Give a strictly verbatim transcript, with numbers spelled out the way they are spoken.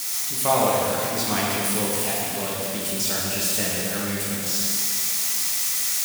He followed her, his mind too full of Kathy Blood to be concerned just then with her movements.